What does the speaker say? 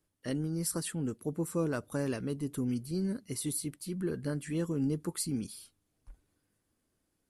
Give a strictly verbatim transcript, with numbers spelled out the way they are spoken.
L'administration de propofol après la médétomidine est susceptible d'induire une hypoxémie.